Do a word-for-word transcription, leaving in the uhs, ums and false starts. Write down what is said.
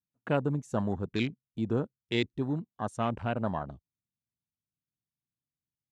Academic സമൂഹത്തിൽ ഇത് ഏറ്റവും അസാധാരണമാണ്.